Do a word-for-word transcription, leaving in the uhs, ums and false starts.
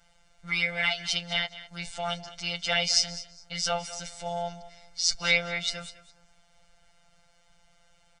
Rearranging that, we find that the adjacent is of the form square root of